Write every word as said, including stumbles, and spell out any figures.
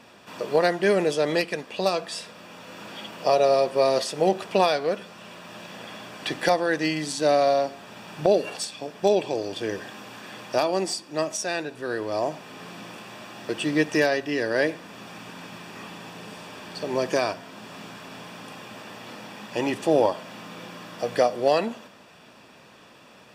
But what I'm doing is I'm making plugs out of uh, some oak plywood to cover these uh, bolts, bolt holes here. That one's not sanded very well, but you get the idea, right? Something like that. I need four. I've got one,